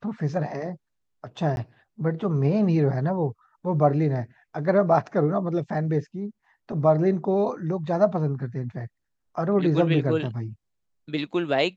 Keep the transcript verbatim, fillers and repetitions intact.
Professor है, अच्छा है, बट जो मेन हीरो है ना वो वो बर्लिन है. अगर मैं बात करूँ ना मतलब फैन बेस की, तो बर्लिन को लोग ज्यादा पसंद करते हैं इनफैक्ट, और वो बिल्कुल डिजर्व भी करता बिल्कुल है भाई. बिल्कुल भाई,